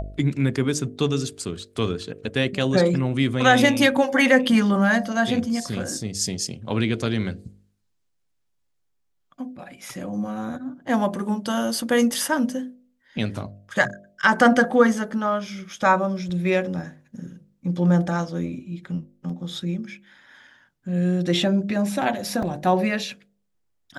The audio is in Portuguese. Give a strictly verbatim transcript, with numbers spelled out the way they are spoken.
na cabeça de todas as pessoas, todas, até aquelas que Ok. não vivem Toda a gente ia em. cumprir aquilo, não é? Toda a gente Sim, tinha que sim, fazer. sim, sim, sim, obrigatoriamente. Opa, isso é uma, é uma pergunta super interessante. Então, Porque há, há tanta coisa que nós gostávamos de ver, não é? Eh, Implementado e, e que não conseguimos. Eh, deixa-me pensar, sei lá, talvez